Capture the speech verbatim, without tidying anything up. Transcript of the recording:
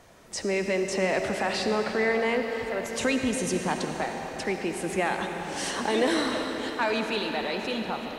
To move into a professional career now. So it's three pieces you've had to prepare? Three pieces, yeah. I know. How are you feeling about it? Are you feeling confident?